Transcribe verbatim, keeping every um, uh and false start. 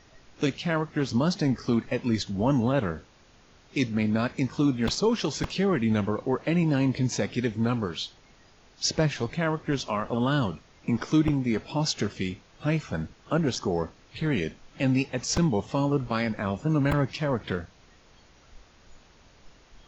The characters must include at least one letter. It may not include your social security number or any nine consecutive numbers. Special characters are allowed, including the apostrophe, hyphen, underscore, period, and the at symbol followed by an alphanumeric character.